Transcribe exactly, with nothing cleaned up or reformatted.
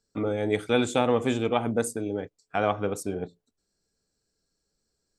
ما- يعني خلال الشهر ما فيش غير واحد بس اللي مات، حالة واحدة بس اللي ماتت.